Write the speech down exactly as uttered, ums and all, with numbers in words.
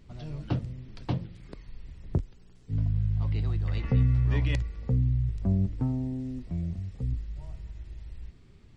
Okay, here we go. eighteen. Dig in.